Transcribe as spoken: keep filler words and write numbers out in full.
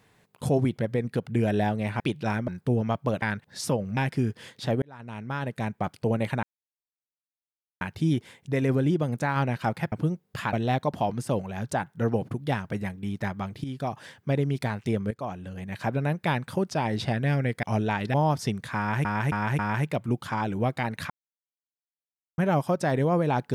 โควิดไปเป็นเกือบเดือนแล้วไงครับปิดร้านเหมือนตัวมาเปิดการส่งได้คือใช้เวลานานมากในการปรับตัวในขณะที่ Delivery บางเจ้านะครับแค่เพิ่งผ่านวันแรกก็พร้อมส่งแล้วจัดระบบทุกอย่างไปอย่างดีแต่บางที่ก็ไม่ได้มีการเตรียมไว้ก่อนเลยนะครับดังนั้นการเข้าใจ channel ในการออนไลน์มอบสินค้าให้ให้ให้กับลูกค้าหรือว่าการขายให้เราเข้าใจได้ว่าเวลา